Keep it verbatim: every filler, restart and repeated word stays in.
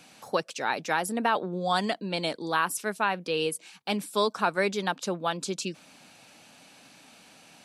quick dry. Dries in about one minute, lasts for five days, and full coverage in up to one to two